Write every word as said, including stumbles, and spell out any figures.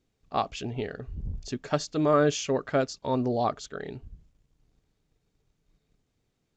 option here to customize shortcuts on the lock screen.